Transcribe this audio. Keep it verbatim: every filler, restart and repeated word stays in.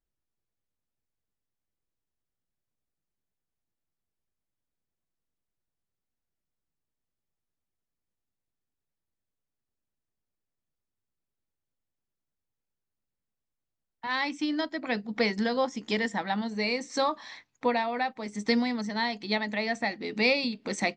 Ay, sí, no te preocupes. Luego, si quieres, hablamos de eso. Por ahora, pues estoy muy emocionada de que ya me traigas al bebé y pues aquí